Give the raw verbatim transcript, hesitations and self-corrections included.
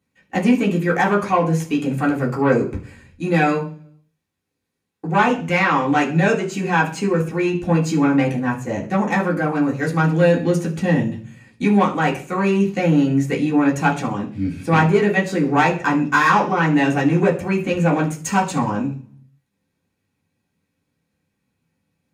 I do think if you're ever called to speak in front of a group, you know, write down, like, know that you have two or three points you want to make and that's it. Don't ever go in with, here's my li- list of ten. You want like three things that you want to touch on. Mm-hmm. So I did eventually write, I, I outlined those. I knew what three things I wanted to touch on.